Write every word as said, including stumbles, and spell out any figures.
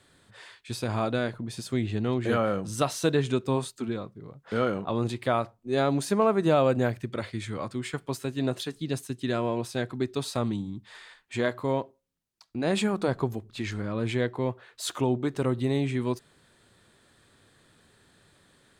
že se hádá jakoby se svojí ženou, že jo, jo. zase jdeš do toho studia. Tyba. Jo, jo. A on říká, já musím ale vydělávat nějak ty prachy, že jo? A to už je v podstatě na třetí desce ti dává vlastně jakoby to samý, že jako, ne, že ho to jako obtěžuje, ale že jako skloubit rodinný život